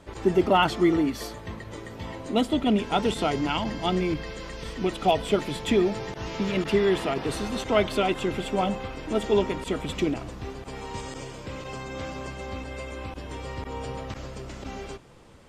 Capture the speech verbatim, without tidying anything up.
did the glass release. Let's look on the other side now, on the what's called surface two, the interior side. This is the strike side, surface one. Let's go look at surface two now.